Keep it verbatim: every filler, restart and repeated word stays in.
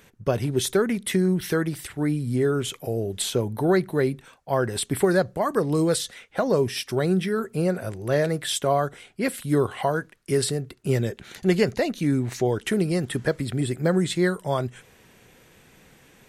but he was thirty-two, thirty-three years old. So great, great artist. Before that, Barbara Lewis, Hello Stranger, and Atlantic Star, If Your Heart Isn't In It. And again, thank you for tuning in to Pepe's Music Memories here on